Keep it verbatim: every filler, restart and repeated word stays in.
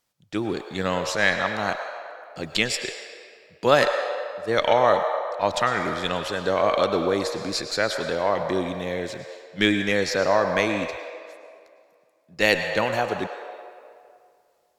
do it. You know what I'm saying? I'm not against it. But there are alternatives, you know what I'm saying? There are other ways to be successful. There are billionaires and millionaires that are made that don't have a degree.